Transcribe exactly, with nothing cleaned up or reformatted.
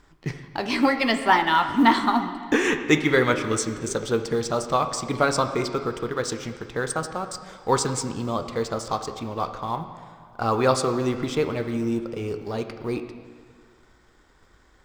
Okay, we're going to sign off now. Thank you very much for listening to this episode of Terrace House Talks. You can find us on Facebook or Twitter by searching for Terrace House Talks, or send us an email at terrace house talks at gmail dot com. Uh, we also really appreciate whenever you leave a like, rate,